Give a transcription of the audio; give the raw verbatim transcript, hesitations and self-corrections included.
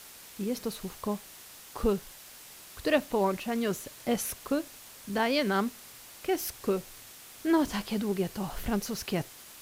Jest to słówko k, które w połączeniu z est-ce daje nam qu'est-ce que. No takie długie to francuskie